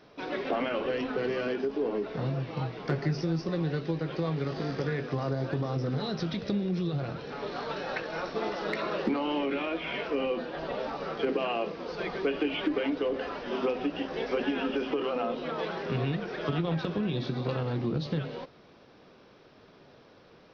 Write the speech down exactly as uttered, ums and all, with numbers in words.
Máme nové tady a jde to. Tak jestli dostaneme teplo, tak to vám gratuluju, tady je Kláda jako blázen. Hele, co ti k tomu můžu zahrát? No, dáš uh, třeba pesečku Bangkok dva tisíce sto dvanáct. Mhm, podívám se po ní, jestli to tady najdu, jasně.